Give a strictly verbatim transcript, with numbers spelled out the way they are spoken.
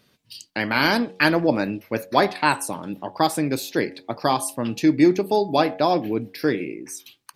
A man and a woman with white hats on are crossing the street across from two beautiful white dogwood trees.